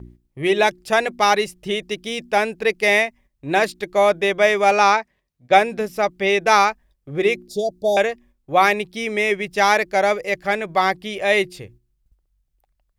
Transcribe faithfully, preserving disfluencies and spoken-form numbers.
विलक्षण पारिस्थितिकी तन्त्रकेँ नष्ट कऽ देबयवला गन्धसफेदा वृक्षपर वानिकीमे विचार करब एखन बाँकी अछि।